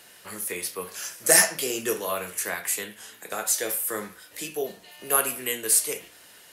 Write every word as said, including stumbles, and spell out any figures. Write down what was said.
on Facebook. That gained a lot of traction. I got stuff from people not even in the state.